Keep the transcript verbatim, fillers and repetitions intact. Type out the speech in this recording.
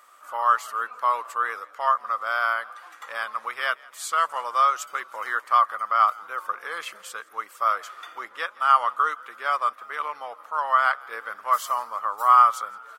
Forestry, Poultry, the Department of Ag, and we had several of those people here talking about different issues that we face. We get now a group together to be a little more proactive in what's on the horizon